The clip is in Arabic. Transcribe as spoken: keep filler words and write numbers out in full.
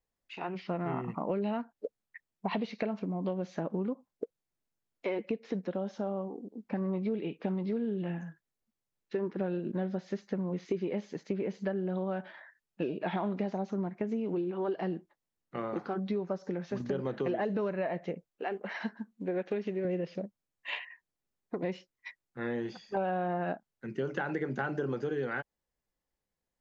مش عارفة أنا امم هقولها، ما بحبش الكلام في الموضوع بس هقوله. آه، جيت في الدراسة وكان مديول إيه؟ كان مديول سنترال نيرفس سيستم والسي في اس. السي في اس ده اللي هو ال- احنا قلنا الجهاز العصبي المركزي، واللي هو القلب، اه الكارديو فاسكولار سيستم، والديرماتولوجي. القلب والرئتين. القلب الدرماتولوجي دي بعيدة شوية. ماشي. ماشي. ف- انت قلتي عندك امتحان ديرماتولوجي معاك؟